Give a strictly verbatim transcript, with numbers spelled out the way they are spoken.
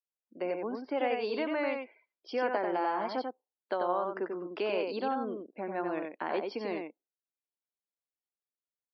네, 몬스테라에게 이름을 지어달라 하셨던 그분께 이런 별명을, 아, 애칭을